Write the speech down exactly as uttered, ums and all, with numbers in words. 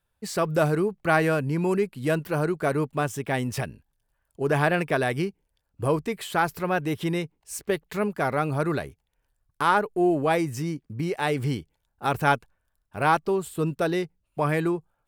शब्दहरू प्रायः निमोनिक यन्त्रहरूका रूपमा सिकाइन्छन्, उदाहरणका लागि, भौतिकशास्त्रमा देखिने स्पेक्ट्रमका रङहरूलाई आरओवाइजी बिआइभी अर्थात् रातो, सुन्तले, पहेँलो